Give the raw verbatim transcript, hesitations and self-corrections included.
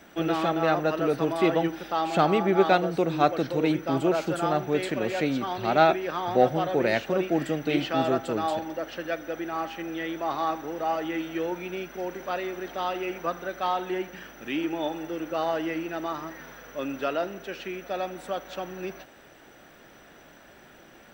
সামনে আমরা তুলে ধরছি এবং স্বামী বিবেকানন্দর হাত ধরে এই পুজোর সূচনা হয়েছিল, সেই ধারা বহন করে এখনো পর্যন্ত এই পুজো চলছে। অঞ্জলঞ্চ শীতলম স্বচ্ছম নিত্য